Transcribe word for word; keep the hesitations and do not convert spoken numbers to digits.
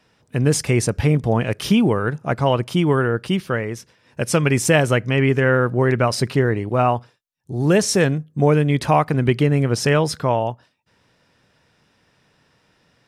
in this case, a pain point, a keyword. I call it a keyword or a key phrase that somebody says, like maybe they're worried about security. Well, listen more than you talk in the beginning of a sales call.